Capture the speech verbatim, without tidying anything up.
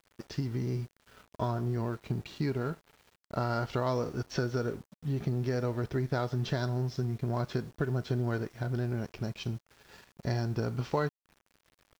T V on your computer. Uh, after all, it says that it, you can get over three thousand channels, and you can watch it pretty much anywhere that you have an internet connection. And uh, before I